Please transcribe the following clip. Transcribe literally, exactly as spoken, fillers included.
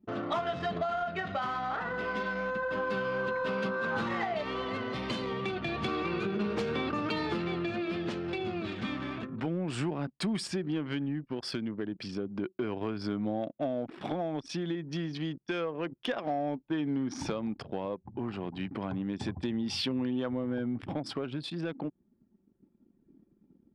On ne se drogue pas. Bonjour à tous et bienvenue pour ce nouvel épisode de Heureusement en France. Il est dix-huit heures quarante et nous sommes trois aujourd'hui pour animer cette émission. Il y a moi-même, François, je suis accompagné